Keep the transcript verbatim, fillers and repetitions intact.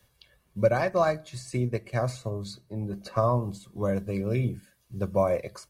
"But I'd like to see the castles in the towns where they live," the boy explained.